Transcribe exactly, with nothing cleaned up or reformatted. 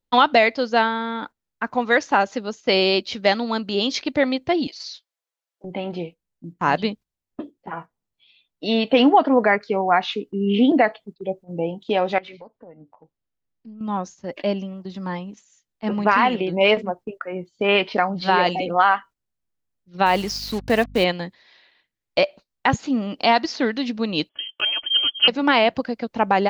Estão abertos a, a conversar se você estiver num ambiente que permita isso, Entendi, entendi. sabe? Tá. E tem um outro lugar que eu acho linda a arquitetura também, que é o Jardim Botânico. Nossa, é lindo demais. É muito Vale lindo. mesmo, assim, conhecer, tirar um dia pra ir Vale, lá? vale super a pena. É, assim, é absurdo de bonito. Teve uma época que eu trabalhava